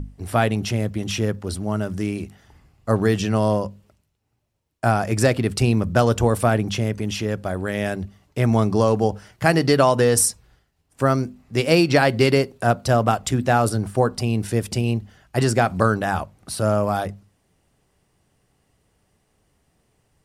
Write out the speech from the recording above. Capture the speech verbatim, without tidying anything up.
Fighting Championship, was one of the original uh, executive team of Bellator Fighting Championship. I ran M one Global. Kind of did all this from the age I did it up till about two thousand fourteen, fifteen. I just got burned out. So I